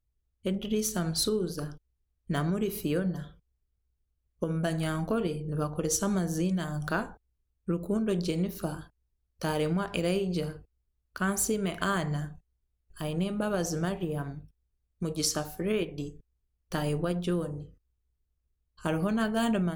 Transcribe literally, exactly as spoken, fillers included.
Edirisa Mushuuza na Muri Fiona. Omu Banyankore nibakoresa amaziina nka Rukundo Jennifer, Taremwa Elijah, Kansiime Anna, Ainembabazi Mariam, Mugisha Fred, Taibwa John. Hariho n'agandi